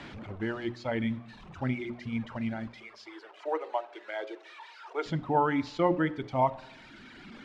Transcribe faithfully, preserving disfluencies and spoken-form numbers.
a very exciting twenty eighteen twenty nineteen season for the Moncton Magic. Listen, Corey, so great to talk.